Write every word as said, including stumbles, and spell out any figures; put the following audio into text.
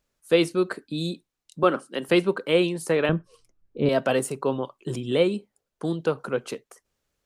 Facebook y, bueno, en Facebook e Instagram eh, aparece como liley punto crochet.